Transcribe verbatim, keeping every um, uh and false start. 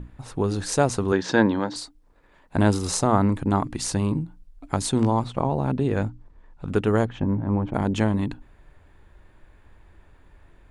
was excessively sinuous, and as the sun could not be seen, I soon lost all idea of the direction in which I journeyed.